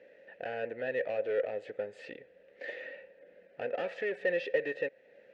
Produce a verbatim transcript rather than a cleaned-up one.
and many other, as you can see. And after you finish editing